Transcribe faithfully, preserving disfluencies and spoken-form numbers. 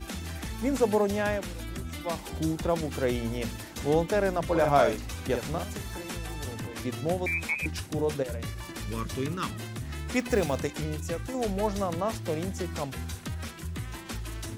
Він забороняє виробництво хутра в Україні. Волонтери наполягають, п'ятнадцять країн Європи відмовили від шкуродерень. Варто і нам. Підтримати ініціативу можна на сторінці кампанії.